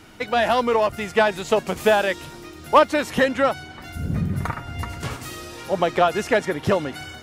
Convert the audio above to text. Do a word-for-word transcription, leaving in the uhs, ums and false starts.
Take my helmet off, these guys are so pathetic. Watch this, Kendra. Oh my God, this guy's gonna kill me.